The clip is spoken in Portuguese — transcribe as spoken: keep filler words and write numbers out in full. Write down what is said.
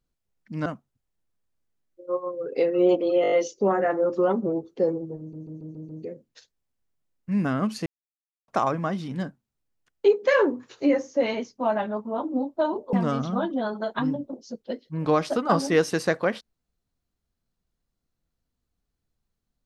Não. Eu, eu iria explorar meu glamour também. Não, seria tal, imagina. Então, ia ser explorar meu glamour pelo mundo, a gente olhando. Ah, não, isso tá... Não gosto não, você ia ser sequestrado.